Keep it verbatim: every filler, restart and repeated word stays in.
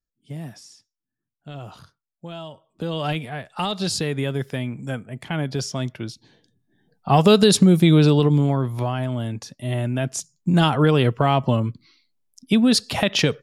Yes. Ugh. Well, Bill, I, I I'll just say the other thing that I kind of disliked was, although this movie was a little more violent, and that's not really a problem, it was ketchup